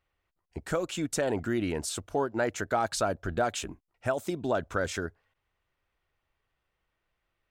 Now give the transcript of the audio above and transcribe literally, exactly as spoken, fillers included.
And Co Q ten ingredients support nitric oxide production, healthy blood pressure,